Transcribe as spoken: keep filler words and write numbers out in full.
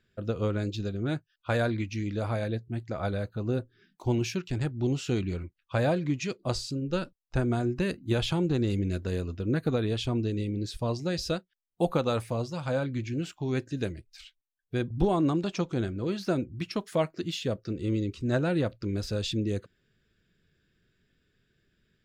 öğrencilerime hayal gücüyle, hayal etmekle alakalı konuşurken hep bunu söylüyorum. Hayal gücü aslında temelde yaşam deneyimine dayalıdır. Ne kadar yaşam deneyiminiz fazlaysa o kadar fazla hayal gücünüz kuvvetli demektir. Ve bu anlamda çok önemli. O yüzden birçok farklı iş yaptın eminim ki. Neler yaptın mesela şimdiye kadar?